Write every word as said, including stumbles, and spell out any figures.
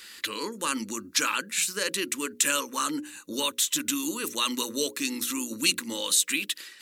one would judge that it would tell one what to do if one were walking through Wigmore Street,